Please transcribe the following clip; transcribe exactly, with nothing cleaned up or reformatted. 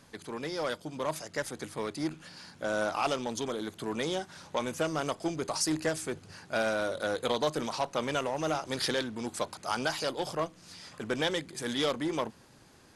الإلكترونية ويقوم برفع كافة الفواتير على المنظومة الإلكترونية، ومن ثم نقوم بتحصيل كافة إيرادات المحطة من العملاء من خلال البنوك فقط. عن الناحية الأخرى البرنامج الاي ار بي